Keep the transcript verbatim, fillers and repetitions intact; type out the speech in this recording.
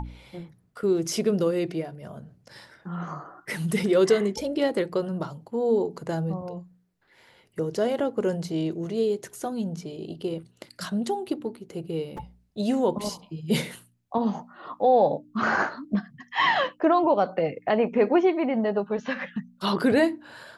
네. 그 지금 너에 비하면. 아. 근데 여전히 챙겨야 될 거는 많고 그다음에 또 어. 여자애라 그런지 우리 애의 특성인지 이게 감정 기복이 되게 이유 없이 어. 어. 어. 그런 것 같아. 아니 백오십 일인데도 벌써 그런 아 그래?